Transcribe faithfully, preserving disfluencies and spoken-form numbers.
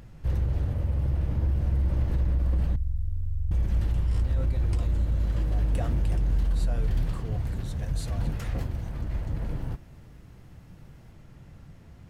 Now we're going to lay the gun cap, so the cork is about the size of the cork.